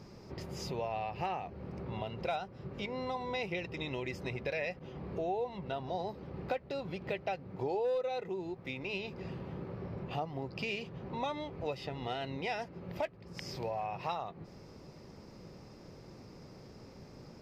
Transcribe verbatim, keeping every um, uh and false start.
ಸ್ವಾಹ ಮಂತ್ರ ಇನ್ನೊಮ್ಮೆ ಹೇಳ್ತೀನಿ ನೋಡಿ ಸ್ನೇಹಿತರೆ. ಓಂ ನಮೋ ಕಟು ವಿಕಟ ಘೋರ ರೂಪಿಣಿ ಹಮುಖಿ ಮಂ ವಶಮಾನ್ಯ ಫಟ್ ಸ್ವಾಹ.